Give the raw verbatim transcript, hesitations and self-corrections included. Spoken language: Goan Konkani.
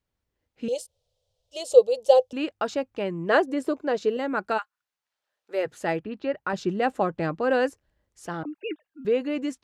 ही इतली सोबीत जातली अशें केन्नाच दिसूंक नाशिल्लें म्हाका. वॅबसायटीचेर आशिल्ल्या फोट्यांपरस सामकीच वेगळी दिसता.